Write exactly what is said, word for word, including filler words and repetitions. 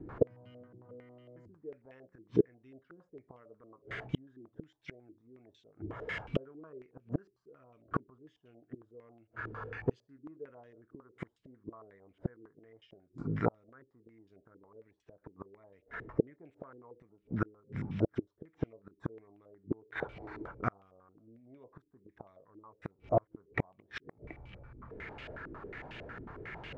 This is the advantage and the interesting part about using two strings unison. By the way, this um, composition is on a C D that I recorded for Steve Vai on Favorite Nations. Uh, my C D is entitled Every Step of the Way. And you can find also the, the, the transcription of the tune on my book, uh, New Acoustic Guitar on Alfred Publishing.